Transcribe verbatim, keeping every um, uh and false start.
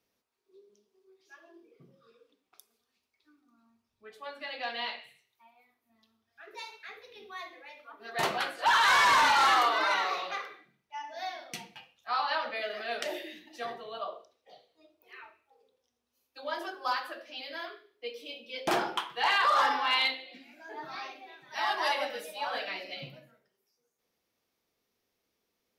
Which one's gonna go next? I don't know. I'm, th I'm thinking one, the red one. The red one's. Oh! Oh, that one barely moved. Jumped a little. The ones with lots of paint in them, they can't get up. That one went. That one went into the ceiling, I think.